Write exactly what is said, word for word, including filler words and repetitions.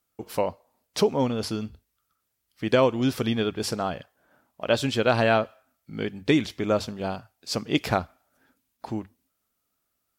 for to måneder siden. Fordi der var du ude for lige netop det scenarie. Og der synes jeg, der har jeg mødt en del spillere, som, jeg, som ikke har kunne